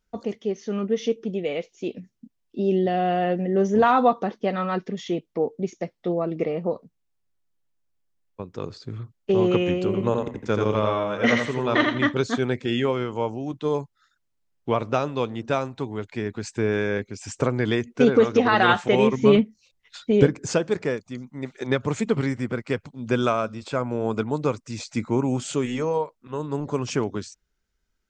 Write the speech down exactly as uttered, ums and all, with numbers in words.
perché sono due ceppi diversi. Il, eh, lo slavo appartiene a un altro ceppo rispetto al greco. Fantastico. No, ho capito. E No, niente, allora era solo una- un'impressione che io avevo avuto guardando ogni tanto qualche- queste, queste strane sì, lettere, no, questi che prendono caratteri, forma. sì, sì, Per- sai perché? Ti- ne approfitto per dirti perché della, diciamo, del mondo artistico russo io non, non conoscevo questi